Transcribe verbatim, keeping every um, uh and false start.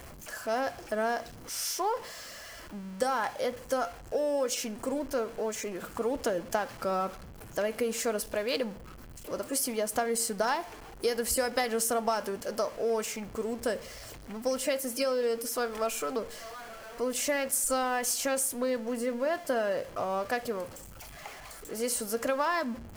Хорошо. Да, это очень круто, очень круто. Так, давай-ка еще раз проверим. Вот, допустим, я ставлю сюда, и это все опять же срабатывает. Это очень круто. Мы, получается, сделали эту с вами машину. Получается, сейчас мы будем это... Как его? Здесь вот закрываем.